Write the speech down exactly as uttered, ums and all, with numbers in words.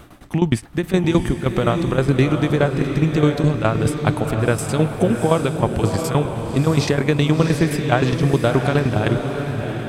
clubes, defendeu que o Campeonato Brasileiro deverá ter trinta e oito rodadas. A confederação concorda com a posição e não enxerga nenhuma necessidade de mudar o calendário.